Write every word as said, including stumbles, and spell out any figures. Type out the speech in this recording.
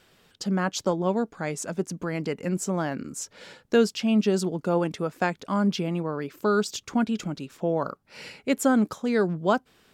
to match the lower price of its branded insulins. Those changes will go into effect on January first, twenty twenty-four. It's unclear what